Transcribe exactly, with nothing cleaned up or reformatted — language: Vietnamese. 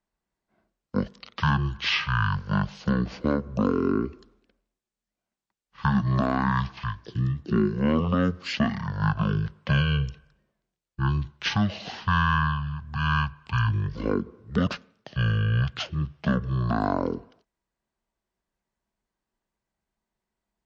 Hoặc kiên trì với phương pháp đó. Hiện nay thì cũng có các lớp dạy về đầu tư, nhưng trước khi đi tìm học bất cứ trung tâm nào,